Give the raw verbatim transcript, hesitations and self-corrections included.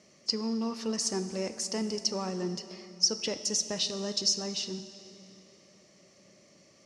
To unlawful assembly extended to Ireland, subject to special legislation.